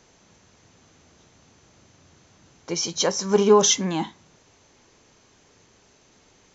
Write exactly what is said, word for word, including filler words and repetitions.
ты сейчас врешь мне